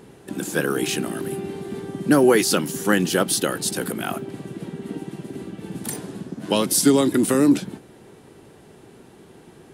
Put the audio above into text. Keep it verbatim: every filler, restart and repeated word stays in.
in the Federation Army. No way some fringe upstarts took him out. While it's still unconfirmed,